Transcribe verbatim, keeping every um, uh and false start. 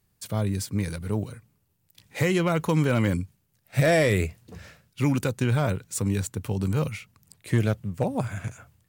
Sveriges mediebyråer. Hej och välkommen Benjamin. Hej. Roligt att du är här som gäst i podden Vi hörs. Kul att vara här.